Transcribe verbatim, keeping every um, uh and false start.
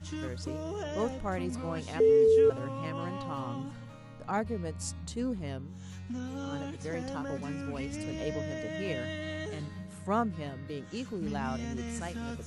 controversy, both parties going after each other hammer and tong. The arguments to him on at the very top of one's voice to enable him to hear, and from him being equally loud in the excitement of the